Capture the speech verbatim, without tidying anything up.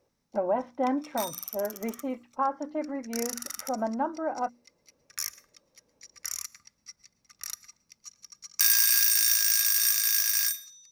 The West End transfer received positive reviews from a number of